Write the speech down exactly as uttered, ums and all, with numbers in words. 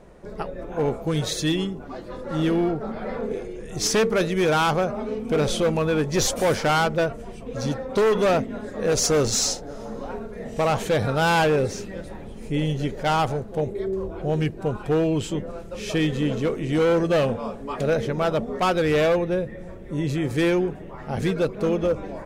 o conheci e o sempre admirava pela sua maneira despojada de todas essas parafernálias que indicavam um homem pomposo, cheio de, de, de ouro, não. Era chamada Padre Helder e viveu a vida toda